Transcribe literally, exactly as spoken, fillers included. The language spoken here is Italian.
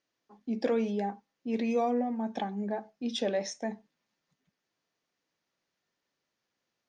I Troia, i Riolo Matranga, i Celeste.